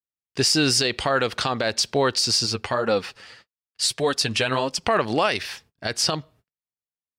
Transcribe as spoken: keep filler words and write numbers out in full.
This is a part of combat sports. This is a part of sports in general. It's a part of life. At some